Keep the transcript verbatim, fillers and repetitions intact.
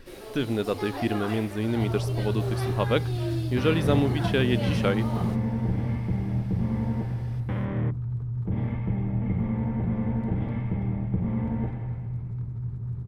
aktywny dla tej firmy, między innymi też z powodu tych słuchawek. Jeżeli zamówicie je dzisiaj,